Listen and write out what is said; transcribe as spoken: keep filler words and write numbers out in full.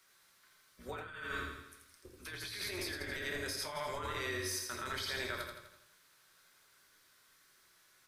What I'm, there's two things you're going to get in this talk. One is an understanding of